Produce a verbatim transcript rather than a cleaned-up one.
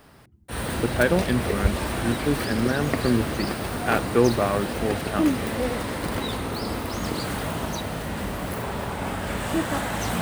The title influence features inland from the sea at Bilbao's Old Town.